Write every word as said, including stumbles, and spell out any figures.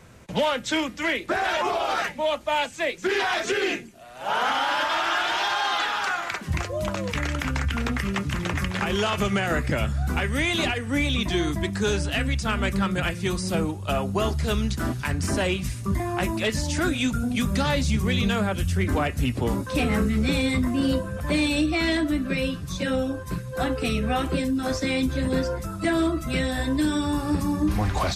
One, two, three. Bad boy. Four, five, six. B I G. Ah! I love America. I really, I really do, because every time I come here, I feel so uh, welcomed and safe. I, it's true, you, you guys, you really know how to treat white people. Kevin and Andy, they have a great show on K-Rock in Los Angeles. Don't you know? One question.